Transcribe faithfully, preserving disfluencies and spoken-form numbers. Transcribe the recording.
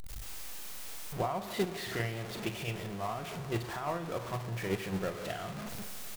Whilst his experience became enlarged, his powers of concentration broke down.